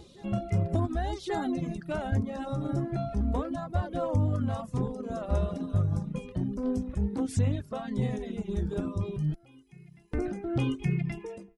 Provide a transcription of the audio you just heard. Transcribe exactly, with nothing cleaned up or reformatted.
umeshanikanya, mbona bado una furaha? Usifanye hivyo.